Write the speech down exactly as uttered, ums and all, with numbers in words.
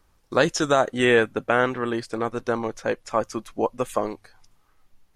Later that year, the band released another demo tape titled What the Funk?